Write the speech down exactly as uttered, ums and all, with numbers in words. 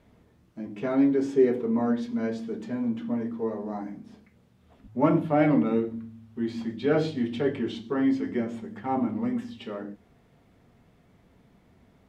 and counting to see if the marks match the ten and twenty coil lines. One final note, we suggest you check your springs against the common lengths chart.